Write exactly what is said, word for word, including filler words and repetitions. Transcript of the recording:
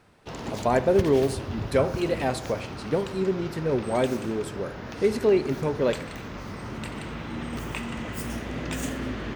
Abide by the rules. You don't need to ask questions. You don't even need to know why the rules work. Basically, in poker, like,